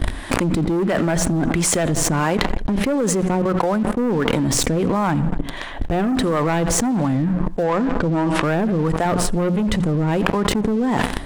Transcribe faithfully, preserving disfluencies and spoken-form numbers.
Something to do that must not be set aside. I feel as if I were going forward in a straight line, bound to arrive somewhere, or go on forever without swerving to the right or to the left.